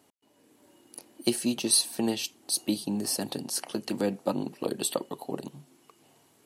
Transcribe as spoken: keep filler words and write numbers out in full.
If you just finished speaking this sentence, click the red button below to stop recording.